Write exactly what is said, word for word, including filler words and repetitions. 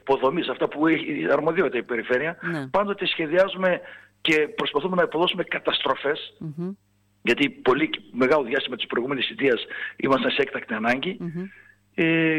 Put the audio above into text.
υποδομής, αυτά που έχει αρμοδιότητα η περιφέρεια, ναι. πάντοτε σχεδιάζουμε και προσπαθούμε να υποδώσουμε καταστροφές, mm-hmm. γιατί πολύ μεγάλο διάστημα της προηγούμενης θητείας ήμασταν σε έκτακτη ανάγκη. Mm-hmm. ε,